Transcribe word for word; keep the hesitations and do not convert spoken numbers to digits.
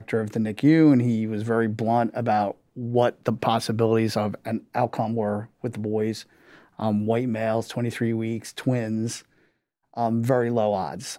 of the N I C U, and he was very blunt about what the possibilities of an outcome were with the boys. Um, white males, twenty-three weeks, twins, um, very low odds.